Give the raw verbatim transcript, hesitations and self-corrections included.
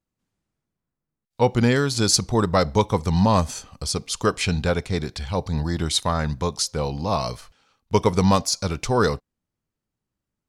Open Ears is supported by Book of the Month, a subscription dedicated to helping readers find books they'll love. Book of the Month's editorial